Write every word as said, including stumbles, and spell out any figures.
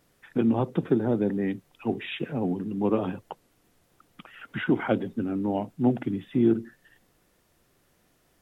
لأنه هالطفل هذا اللي أو أو المراهق بشوف حادث من النوع ممكن يصير